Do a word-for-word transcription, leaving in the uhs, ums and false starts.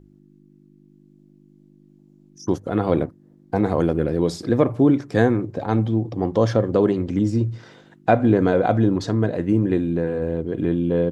شوف انا هقول لك انا هقول لك دلوقتي. بص، ليفربول كان عنده تمنتاشر دوري انجليزي قبل ما قبل المسمى القديم لل, لل...